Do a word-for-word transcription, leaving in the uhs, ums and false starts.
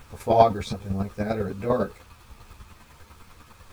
a fog or something like that, or at dark.